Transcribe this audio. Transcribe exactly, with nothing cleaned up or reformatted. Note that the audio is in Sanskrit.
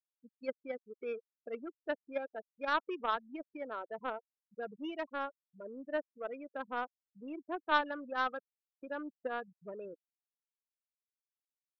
इत्यस्य कृते प्रयुक्तस्य कस्यापि वाद्यस्य नादः गभीरः मन्द्रस्वरयुतः दीर्घकालं यावत् स्थिरं च ध्वनेत्।